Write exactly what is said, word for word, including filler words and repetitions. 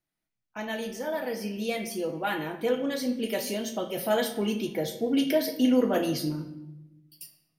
Analitzar la resiliència urbana té algunes implicacions pel que fa a les polítiques públiques i l'urbanisme.